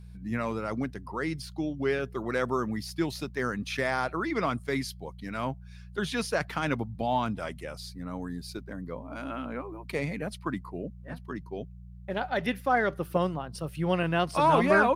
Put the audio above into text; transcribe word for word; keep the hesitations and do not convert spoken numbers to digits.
you know, that I went to grade school with or whatever, and we still sit there and chat, or even on Facebook, you know, there's just that kind of a bond, I guess, you know, where you sit there and go, uh, okay, hey, that's pretty cool. Yeah. That's pretty cool. And I, I did fire up the phone line. So if you want to announce the oh, number, yeah,